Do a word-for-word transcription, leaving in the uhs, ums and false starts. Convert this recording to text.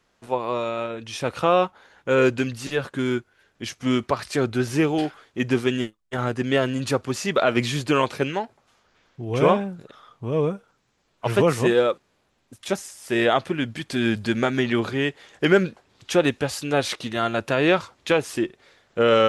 avoir euh, du chakra, euh, de me dire que je peux partir de zéro et devenir un des meilleurs ninjas possibles avec juste de l'entraînement, tu vois? Ouais, ouais, ouais. En Je fait, vois, je c'est vois. euh, tu vois, c'est un peu le but euh, de m'améliorer et même tu vois les personnages qu'il y a à l'intérieur, tu vois, c'est